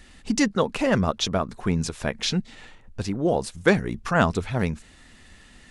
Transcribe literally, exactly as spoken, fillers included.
He did not care much about the Queen's affection, but he was very proud of having